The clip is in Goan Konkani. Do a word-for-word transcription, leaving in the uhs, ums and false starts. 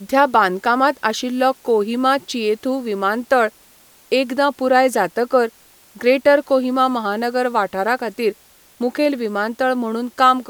सध्या बांदकामांत आशिल्लो कोहिमा चिएथू विमानतळ एकदां पुराय जातकर ग्रेटर कोहिमा महानगर वाठारा खातीर मुखेल विमानतळ म्हणून काम